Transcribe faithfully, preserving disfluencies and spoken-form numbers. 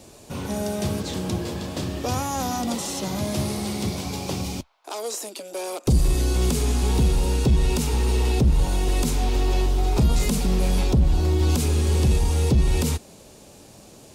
had you by my side. I was thinking about